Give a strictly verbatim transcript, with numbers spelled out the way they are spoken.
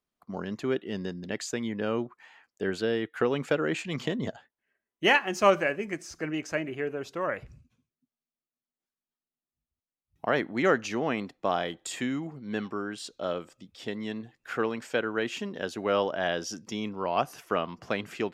more into it. And then the next thing you know, there's a curling federation in Kenya. Yeah. And so I think it's going to be exciting to hear their story. All right. We are joined by two members of the Kenyan Curling Federation, as well as Dean Roth from Plainfield